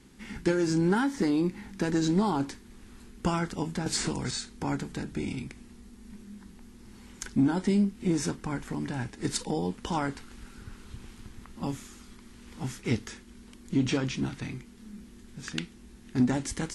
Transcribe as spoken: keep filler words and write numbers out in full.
There is nothing that is not part of that source, part of that being. Nothing is apart from that. It's all part of of it. You judge nothing. You see? And that's that's